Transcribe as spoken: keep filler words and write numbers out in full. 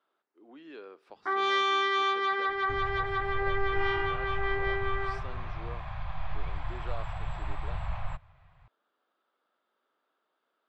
Oui, heu, forcément des des tels calculs, je pense que sur la feuille de match, il y aura plus cinq joueurs qui auront déjà affronté les Blancs.